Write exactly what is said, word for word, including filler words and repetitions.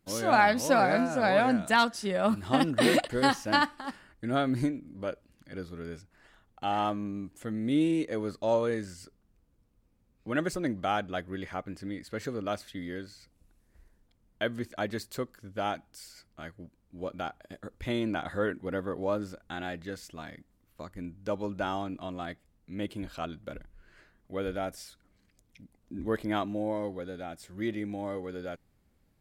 Oh, sure, yeah. I'm sure, oh, I'm yeah. sure. Oh, I don't yeah. doubt you. one hundred percent. You know what I mean? But it is what it is. Um, for me, it was always, whenever something bad like really happened to me, especially over the last few years, every I just took that, like, what that pain, that hurt, whatever it was, and I just, like, fucking doubled down on, like, making Khalid better. Whether that's working out more, whether that's reading more, whether that's